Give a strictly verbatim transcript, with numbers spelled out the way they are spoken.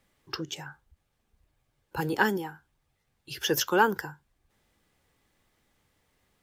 uczucia. Pani Ania, ich przedszkolanka.